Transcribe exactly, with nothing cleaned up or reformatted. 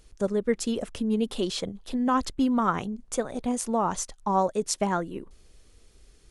The liberty of communication cannot be mine till it has lost all its value.